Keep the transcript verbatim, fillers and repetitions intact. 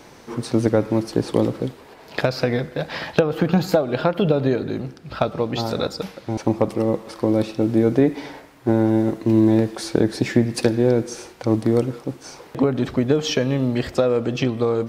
ფუცელზე გადმოსწია ეს ყველაფერი. გასაგებია. რა თვითონ სწავლი ხარ თუ დადიოდი მხატვრობის წრეზე? სამხატვრო სკოლაში დადიოდი. მე ექვსი შვიდი წელია რაც დავდივარ ახლა. გვერდით გვიდევს შენი მიღწევები, ჯილდოები?